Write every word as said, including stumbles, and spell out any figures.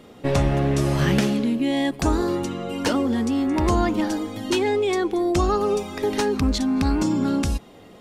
画一缕月光，勾勒你模样，念念不忘，看看红尘茫茫。